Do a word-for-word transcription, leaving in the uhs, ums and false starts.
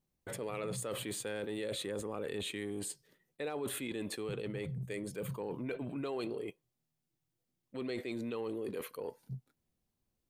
to a lot of the stuff she said, and yeah, she has a lot of issues, and I would feed into it and make things difficult, knowingly. Would make things knowingly difficult.